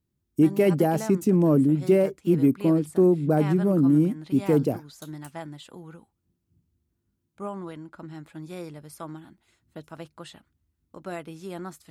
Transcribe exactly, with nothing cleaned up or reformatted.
Ìkẹjà City Mall jẹ́ ibì kan tó gbajúmọ̀ ní Ìkẹjà. Bronwyn kom hem från Yale över sommaren för ett par veckor sedan och började genast